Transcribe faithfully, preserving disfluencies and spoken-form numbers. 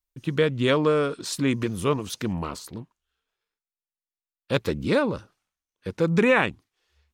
У тебя дело с лейбензоновским маслом. Это дело, это дрянь.